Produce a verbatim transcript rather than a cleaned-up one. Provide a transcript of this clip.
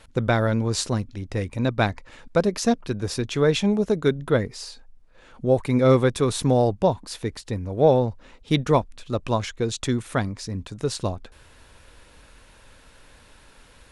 The Baron was slightly taken aback, but accepted the situation with a good grace. Walking over to a small box fixed in the wall, he dropped Laploshka's two francs into the slot.